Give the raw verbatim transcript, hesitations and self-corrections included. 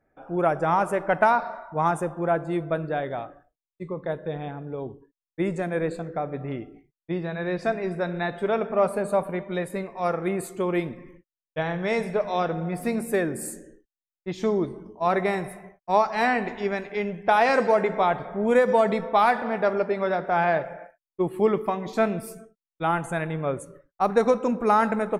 पूरा, जहाँ से कटा वहाँ से पूरा जीव बन जाएगा। इसी को कहते हैं हम लोग रीजेनरेशन का विधि। Regeneration is the natural process of replacing और रीस्टोरिंग डैमेज्ड और मिसिंग सेल्स, टिश्यूज, ऑर्गन्स और and even entire body part, पूरे बॉडी पार्ट में डेवलपिंग हो जाता है to full functions plants and animals. अब देखो तुम प्लांट में तो